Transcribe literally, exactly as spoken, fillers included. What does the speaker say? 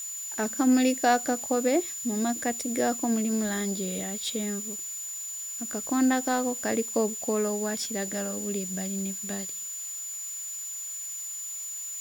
Akamuli ka kakobe mu makkati gaako mulimu langi eya kyenvu. Akakonda kaako kaliko obukoola obwa kiragala obuli ebbali n'ebbali.